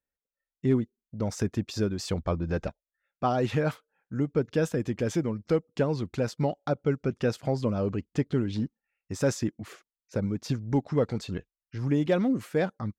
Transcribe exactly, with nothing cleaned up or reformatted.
Et oui, dans cet épisode aussi, on parle de data. Par ailleurs, le podcast a été classé dans le top quinze au classement Apple Podcast France dans la rubrique technologie. Et ça, c'est ouf. Ça me motive beaucoup à continuer. Je voulais également vous faire un